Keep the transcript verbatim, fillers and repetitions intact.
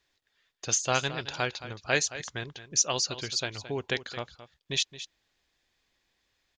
Das darin enthaltene Weißpigment ist außer durch seine hohe Deckkraft nicht